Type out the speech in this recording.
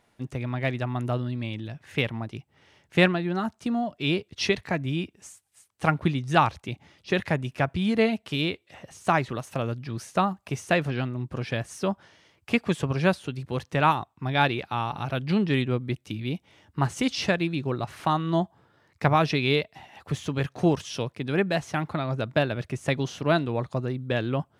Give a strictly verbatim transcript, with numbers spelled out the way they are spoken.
che magari ti ha mandato un'email, fermati. Fermati un attimo e cerca di tranquillizzarti, cerca di capire che stai sulla strada giusta, che stai facendo un processo, che questo processo ti porterà magari a, a raggiungere i tuoi obiettivi, ma se ci arrivi con l'affanno, capace che questo percorso, che dovrebbe essere anche una cosa bella perché stai costruendo qualcosa di bello,